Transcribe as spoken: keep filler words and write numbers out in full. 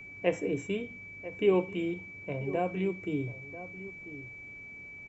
S A C, P O P, and W P.